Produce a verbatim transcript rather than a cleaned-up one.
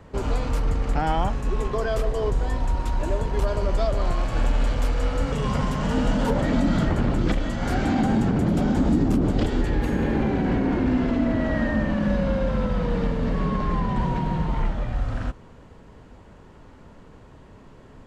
Huh? We can go down the little thing, and then we'll be right on the belt line.